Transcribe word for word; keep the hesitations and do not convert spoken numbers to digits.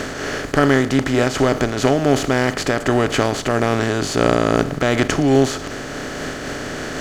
primary D P S weapon is almost maxed, after which I'll start on his uh, bag of tools.